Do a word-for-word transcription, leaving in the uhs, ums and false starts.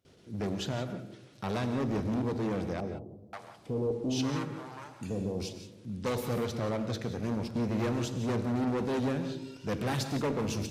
de usar al año diez mil botellas de agua. Solo uno de los doce restaurantes que tenemos. Y diríamos diez mil botellas de plástico con sus